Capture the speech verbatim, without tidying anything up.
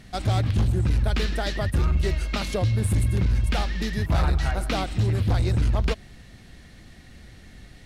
I can't give him, that them type of thinking. Mash up the system, stop the dividing, and start unifying. I'm